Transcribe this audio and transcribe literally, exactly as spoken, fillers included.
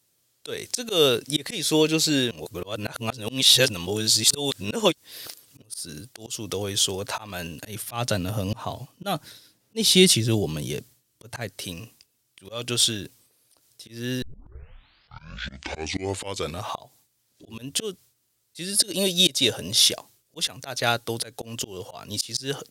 对，这个也可以说就是我个人很容些的某些都然后是多数都会说他们哎发展的很好，那那些其实我们也不太听，主要就是其实他说他发展的好，我们就其实这个因为业界很小，我想大家都在工作的话，你其实